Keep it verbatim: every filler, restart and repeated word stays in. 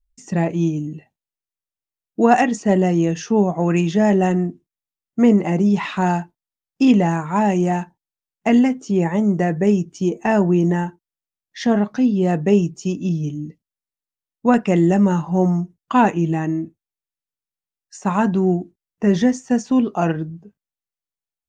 إسرائيل. وأرسل يشوع رجالا من أريحة إلى عاية التي عند بيت آونة شرقي بيت إيل، وكلمهم قائلا: اصعدوا تجسسوا الأرض.